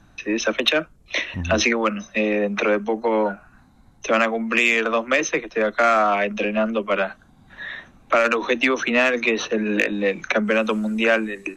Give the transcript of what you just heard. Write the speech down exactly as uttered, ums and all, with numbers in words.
esa fecha. Uh-huh. Así que bueno, eh, dentro de poco se van a cumplir dos meses que estoy acá entrenando para, para el objetivo final, que es el, el, el campeonato mundial del,